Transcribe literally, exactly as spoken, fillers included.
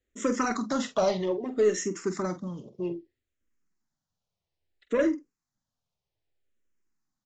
Foi falar com teus pais, né? Alguma coisa assim, tu foi falar com. com... Foi?